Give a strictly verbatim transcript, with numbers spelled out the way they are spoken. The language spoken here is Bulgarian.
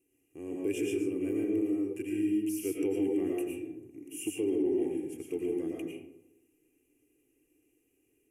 беше за мен на три световни банки, супер огромни световни банки.